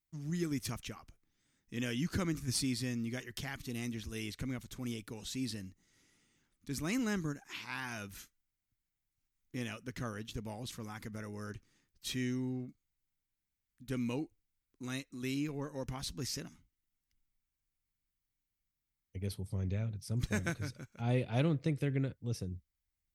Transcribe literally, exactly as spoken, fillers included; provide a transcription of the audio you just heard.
really tough job. You know, you come into the season, you got your captain, Anders Lee, he's coming off a twenty-eight goal season. Does Lane Lambert have, you know, the courage, the balls, for lack of a better word, to demote Lee or, or possibly sit him? I guess we'll find out at some point, because I, I don't think they're going to – listen,